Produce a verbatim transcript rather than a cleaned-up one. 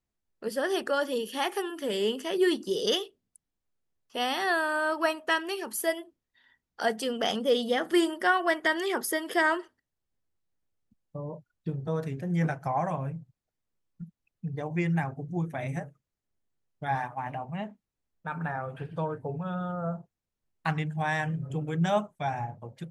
Một số thầy cô thì khá thân thiện, khá vui vẻ, khá ờ, quan tâm đến học sinh. Ở trường bạn thì giáo viên có quan tâm đến học sinh không? Ồ, trường tôi thì tất nhiên là có rồi, giáo viên nào cũng vui vẻ hết và hòa đồng hết. Năm nào chúng tôi cũng ờ, ăn liên hoan chung với lớp và tổ chức